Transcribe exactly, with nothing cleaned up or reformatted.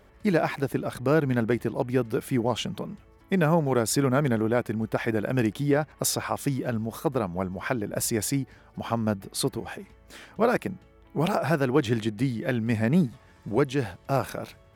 إلى أحدث الأخبار من البيت الأبيض في واشنطن. إنه مراسلنا من الولايات المتحدة الأمريكية الصحفي المخضرم والمحلل السياسي محمد سطوحي. ولكن وراء هذا الوجه الجدي المهني وجه آخر